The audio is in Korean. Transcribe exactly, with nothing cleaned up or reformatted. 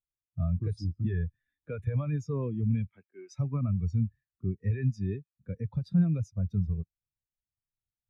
아, 그러니까, 예, 그러니까 대만에서 요번에 그 사고가 난 것은 그 엘엔지, 그러니까 액화 천연가스 발전소